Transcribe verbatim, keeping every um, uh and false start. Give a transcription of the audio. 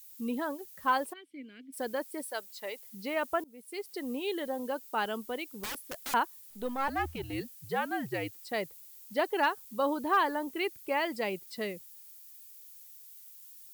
निहंग खालसा सेनाक सदस्यसभ छथि जे अपन विशिष्ट नील रङ्गक पारम्परिक वस्त्र आ दुमाला के लेल जानल जाइत छथि, जकरा बहुधा अलङ्कृत कयल जाइत छै।